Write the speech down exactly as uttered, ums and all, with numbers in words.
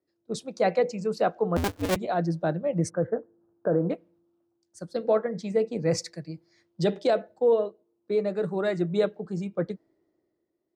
तो उसमें क्या-क्या चीज़ों से आपको मदद मिलेगी, आज इस बारे में डिस्कशन करेंगे। सबसे इम्पोर्टेंट चीज़ है कि रेस्ट करिए। जबकि आपको पेन अगर हो रहा है, जब भी आपको किसी पर्टि